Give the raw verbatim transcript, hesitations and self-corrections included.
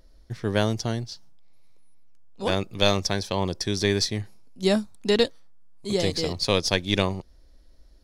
for Valentine's. Val- Valentine's fell on a Tuesday this year. Yeah, did it? I yeah, think it did. So. so it's like you don't.